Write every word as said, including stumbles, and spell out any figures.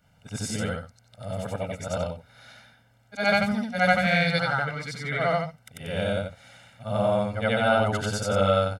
this year uh, for Fortnite style. Yeah. Um, yeah, now we're just uh,